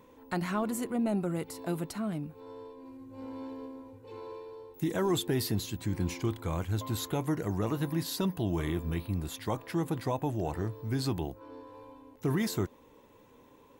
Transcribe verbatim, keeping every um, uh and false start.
And how does it remember it over time? The Aerospace Institute in Stuttgart has discovered a relatively simple way of making the structure of a drop of water visible. The research